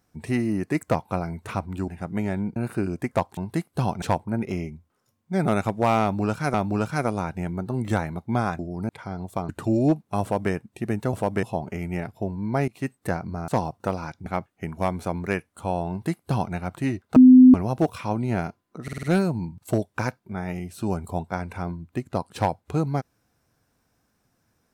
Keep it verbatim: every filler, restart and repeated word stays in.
ที่ TikTok กำลังทำอยู่นะครับไม่งั้นนั่นก็คือ TikTok ของ TikTok Shop นั่นเองแน่นอนนะครับว่ามูลค่าตามมูลค่าตลาดเนี่ยมันต้องใหญ่มากๆดูนะทางฝั่ง YouTube Alphabet ที่เป็นเจ้า Alphabet ของเองเนี่ยคงไม่คิดจะมาสอบตลาดนะครับเห็นความสำเร็จของ TikTok นะครับที่เหมือนว่าพวกเขาเนี่ยเริ่มโฟกัสในส่วนของการทำ TikTok Shop เพิ่มมาก